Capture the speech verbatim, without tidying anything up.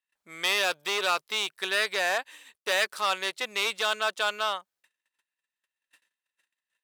में अद्धी राती इक्कले गै तैह्‌खान्ने च नेईं जाना चाह्न्नां।